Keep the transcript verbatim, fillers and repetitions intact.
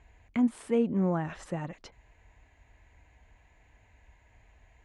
and Satan laughs at it.